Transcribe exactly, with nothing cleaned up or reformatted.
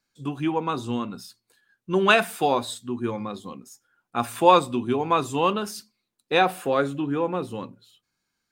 do Rio Amazonas. Não é foz do Rio Amazonas. A foz do Rio Amazonas é a foz do Rio Amazonas.